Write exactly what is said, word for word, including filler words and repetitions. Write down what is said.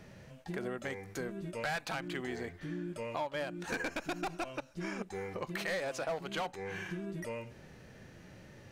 Because it would make the bad time too easy. Oh man. Okay, that's a hell of a jump.